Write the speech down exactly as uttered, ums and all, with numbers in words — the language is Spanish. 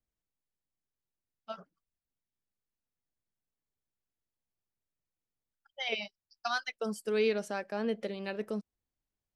de- acaban de construir, o sea, acaban de terminar de construir.